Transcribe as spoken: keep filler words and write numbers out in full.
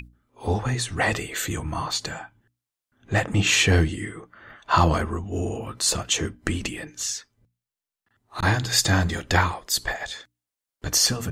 always ready for your master. Let me show you how I reward such obedience. I understand your doubts, pet, but Silver